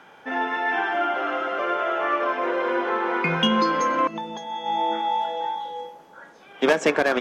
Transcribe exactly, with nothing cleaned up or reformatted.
にばん線から